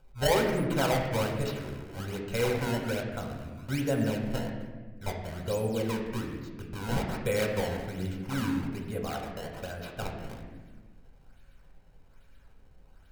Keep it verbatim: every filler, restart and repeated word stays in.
Voyages in California history on the occasional draft colony. Free them no plan. Let them go where they please, but do not spare ball for these fools to give out of that fast stuff.